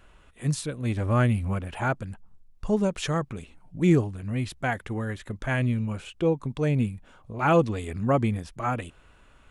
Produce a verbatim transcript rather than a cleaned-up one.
Instantly divining what had happened, pulled up sharply, wheeled, and raced back to where his companion was still complaining loudly and rubbing his body.